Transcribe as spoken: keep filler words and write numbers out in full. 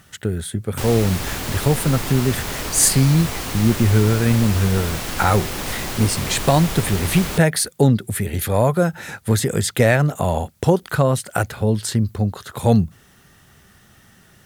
Vorstöße bekommen. Und ich hoffe natürlich, Sie, liebe Hörerinnen und Hörer, auch. Wir sind gespannt auf Ihre Feedbacks und auf Ihre Fragen, die Sie uns gerne an podcast at holcim punkt com